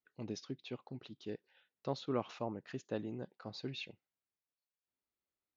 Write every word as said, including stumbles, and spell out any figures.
ont des structures compliquées tant sous leur forme cristalline qu'en solution.